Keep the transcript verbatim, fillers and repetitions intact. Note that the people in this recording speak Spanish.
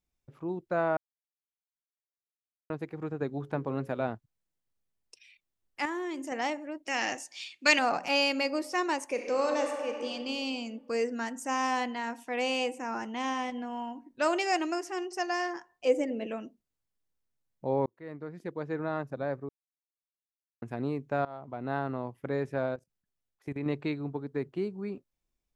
fruta, no sé qué frutas te gustan para una ensalada. Ah, ensalada de frutas. Bueno, eh, me gusta más que todo las que tienen pues manzana, fresa, banano. Lo único que no me gusta en ensalada es el melón. Ok, entonces se puede hacer una ensalada de frutas, manzanita, banano, fresas. Si tiene kiwi, un poquito de kiwi.